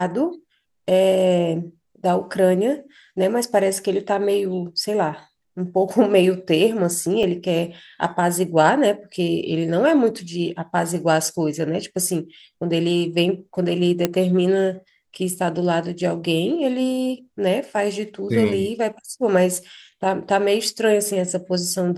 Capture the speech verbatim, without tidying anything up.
é, da Ucrânia, né? Mas parece que ele tá meio, sei lá, um pouco meio termo, assim, ele quer apaziguar, né? Porque ele não é muito de apaziguar as coisas, né? Tipo assim, quando ele vem, quando ele determina que está do lado de alguém, ele, né, faz de tudo ali Sim. e vai para cima, mas tá, tá meio estranho, assim, essa posição